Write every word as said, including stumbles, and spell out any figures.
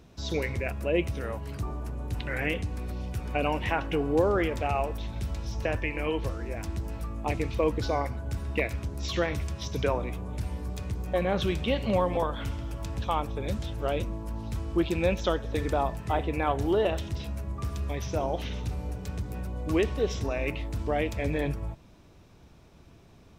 swing that leg through, all right? I don't have to worry about stepping over yet. I can focus on, again, strength, stability. And as we get more and more confident, right, we can then start to think about, I can now lift myself with this leg, right, and then